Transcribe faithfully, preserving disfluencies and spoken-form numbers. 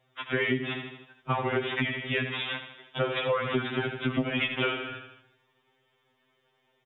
Hey, aber es gibt jetzt das äußerste Zunichte.